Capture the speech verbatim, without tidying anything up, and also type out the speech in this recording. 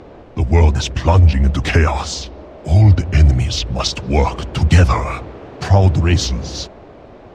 The world is plunging into chaos. All the enemies must work together. Proud races,